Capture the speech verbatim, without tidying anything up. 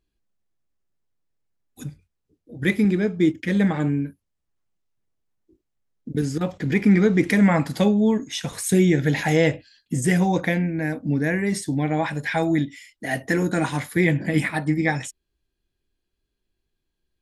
وبريكنج باد بيتكلم عن، بالظبط بريكنج باد بيتكلم عن تطور شخصية في الحياة. ازاي هو كان مدرس ومرة واحدة تحول لقتال قتلة حرفيا اي حد بيجي على